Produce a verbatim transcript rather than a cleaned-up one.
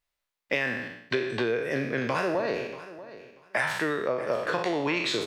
And the, the and, and by the way, after a, a couple of weeks of